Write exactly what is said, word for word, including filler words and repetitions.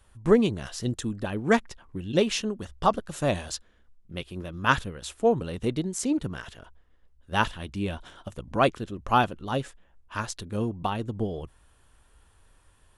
bringing us into direct relation with public affairs, making them matter as formerly they didn't seem to matter. That idea of the bright little private life has to go by the board.